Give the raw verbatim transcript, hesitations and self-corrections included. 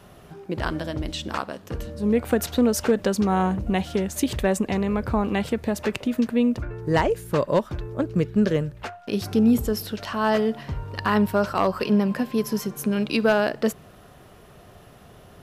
mit anderen Menschen arbeitet. Also mir gefällt es besonders gut, dass man neue Sichtweisen einnehmen kann, neue Perspektiven gewinnt. Live vor Ort und mittendrin. Ich genieße das total, einfach auch in einem Café zu sitzen und über das